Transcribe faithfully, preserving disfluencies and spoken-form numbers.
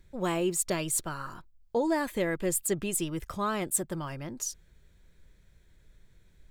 Waves Day Spa. All our therapists are busy with clients at the moment.